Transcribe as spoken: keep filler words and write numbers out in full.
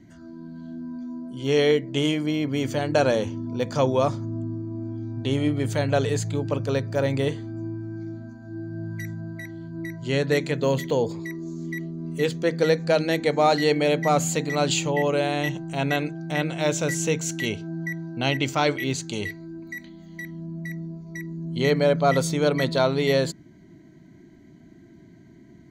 ये D we B fender है लिखा हुआ, डी वी बी फेंडर, इसके ऊपर क्लिक करेंगे। ये देखे दोस्तों, इस पे क्लिक करने के बाद ये मेरे पास सिग्नल शो हो रहे हैं N N N S S six के नाइन्टी फाइव ईस के। ये मेरे पास रिसीवर में चल रही है।